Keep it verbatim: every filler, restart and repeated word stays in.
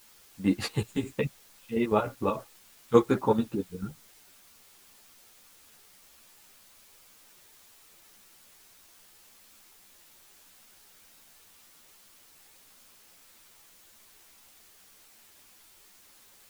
Bir şey var laf. Çok da komik geliyor.